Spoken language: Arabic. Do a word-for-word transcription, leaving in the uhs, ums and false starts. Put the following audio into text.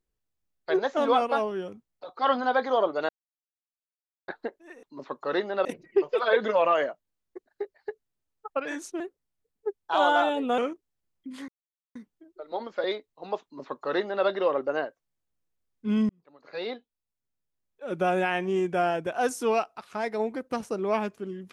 فالناس اللي واقفه فكروا ان انا بجري ورا البنات، مفكرين ان انا طلع يجري ورايا. اسمي اه والله. فالمهم فايه هم مفكرين ان انا بجري ورا البنات. انت متخيل؟ ده يعني ده ده اسوأ حاجه ممكن تحصل لواحد في